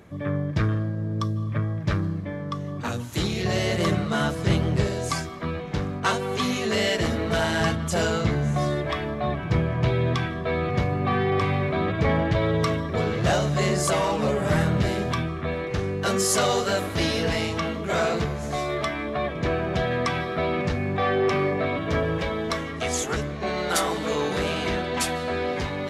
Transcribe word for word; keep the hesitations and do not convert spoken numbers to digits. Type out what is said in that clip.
I feel it in my fingers, I feel it in my toes. Well, love is all around me, and so the feeling grows. It's written on the wind,